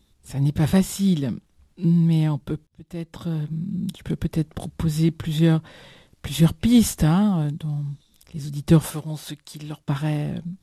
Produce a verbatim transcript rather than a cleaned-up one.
Ça n'est pas facile, mais on peut peut-être, euh, je peux peut-être proposer plusieurs, plusieurs pistes, hein, dont les auditeurs feront ce qu'il leur paraît